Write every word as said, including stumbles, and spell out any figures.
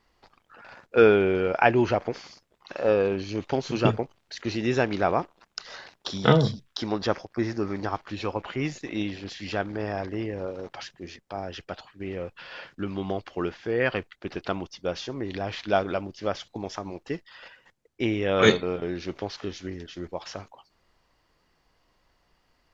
Euh, aller au Japon. Euh, je pense au Ok. Japon parce que j'ai des amis là-bas qui, Ah, qui, qui m'ont déjà proposé de venir à plusieurs reprises et je suis jamais allé euh, parce que j'ai pas j'ai pas trouvé euh, le moment pour le faire et puis peut-être la motivation, mais là je- la, la motivation commence à monter et oui. euh, je pense que je vais je vais voir ça quoi.